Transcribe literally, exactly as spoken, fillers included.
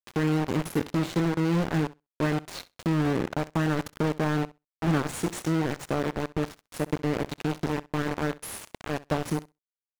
trained institutionally. I went to a fine arts program when I was sixteen. I started my post-secondary education in fine arts at Dawson